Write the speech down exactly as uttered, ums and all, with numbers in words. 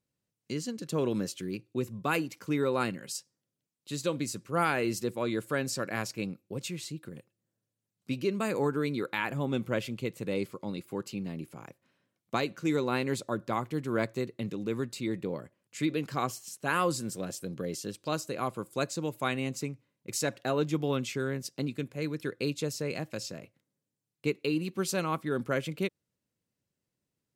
isn't a total mystery with Bite clear aligners. Just don't be surprised if all your friends start asking, what's your secret? Begin by ordering your at-home impression kit today for only fourteen ninety-five. Bite clear aligners are doctor-directed and delivered to your door. Treatment costs thousands less than braces, plus they offer flexible financing, accept eligible insurance, and you can pay with your H S A F S A. Get eighty percent off your impression kit